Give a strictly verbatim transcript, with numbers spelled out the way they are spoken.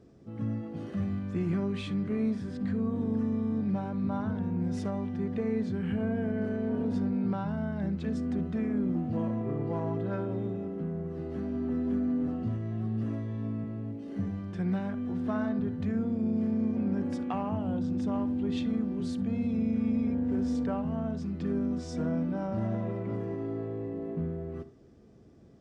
The ocean breezes cool my mind. The salty days are hers and mine, just to do what we want her. Tonight we'll find a tune that's ours, and softly she will speak the stars until sun up.